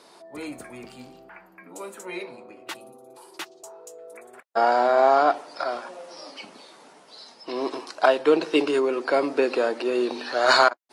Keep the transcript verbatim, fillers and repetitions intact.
Wait, Wiki. You want to ready, Wiki? Ah, uh, uh. Mm-mm. I don't think he will come back again.